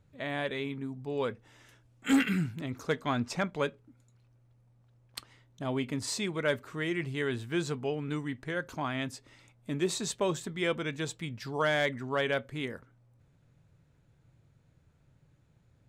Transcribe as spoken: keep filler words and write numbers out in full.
add a new board and click on template. Now we can see what I've created here is visible, new repair clients, and this is supposed to be able to just be dragged right up here.